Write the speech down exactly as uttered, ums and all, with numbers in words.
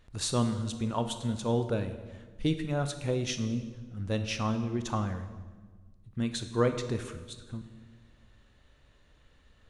The sun has been obstinate all day, peeping out occasionally and then shyly retiring. It makes a great difference to come.